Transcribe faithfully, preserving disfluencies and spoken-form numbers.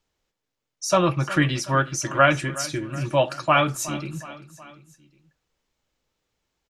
Some of Macready's work as a graduate student involved cloud seeding.